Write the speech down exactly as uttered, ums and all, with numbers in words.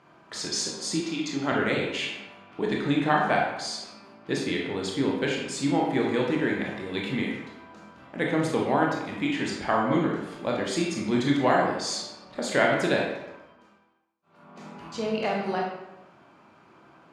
C T two hundred H with a clean Carfax. This vehicle is fuel efficient, so you won't feel guilty during that daily commute. And it comes with a warranty and features a power moonroof, leather seats, and Bluetooth wireless. Test drive it today. J M Le